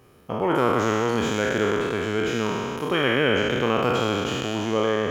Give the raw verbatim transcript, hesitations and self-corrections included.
A boli to už taký rok, takže väčšinou, toto inak neviem, že to natáčali, že či používali